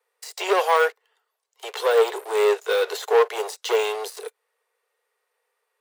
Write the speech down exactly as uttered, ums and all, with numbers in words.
Steelheart, he played with uh, the Scorpions' James